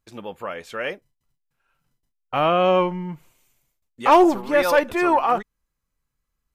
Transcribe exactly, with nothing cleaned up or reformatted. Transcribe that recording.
reasonable price, right? Um. Yeah, oh, yes, I do. Uh,